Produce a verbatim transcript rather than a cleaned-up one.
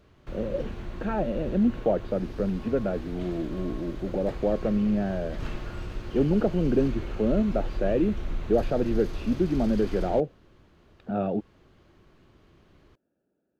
É, cara, é, é muito forte, sabe? Pra mim, de verdade. O, o, o God of War, pra mim, é... Eu nunca fui um grande fã da série. Eu achava divertido, de maneira geral. Uh, o